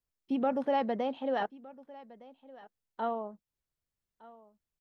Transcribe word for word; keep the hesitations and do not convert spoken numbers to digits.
في برضه طلع بدائل حلوه قوي. اه.